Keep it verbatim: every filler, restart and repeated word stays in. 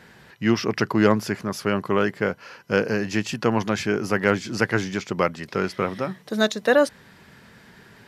już oczekujących na swoją kolejkę e, e, dzieci, to można się zagazić, zakazić jeszcze bardziej. To jest prawda? To znaczy teraz